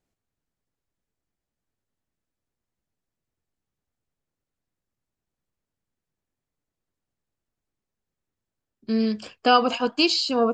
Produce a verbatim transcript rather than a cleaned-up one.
امم طب ما بتحطيش ما